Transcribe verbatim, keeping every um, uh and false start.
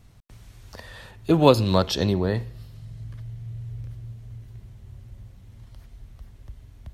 It wasn't much, anyway.